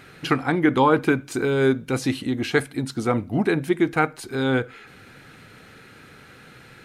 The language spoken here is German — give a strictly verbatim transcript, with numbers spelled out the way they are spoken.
Schon angedeutet, dass sich Ihr Geschäft insgesamt gut entwickelt hat.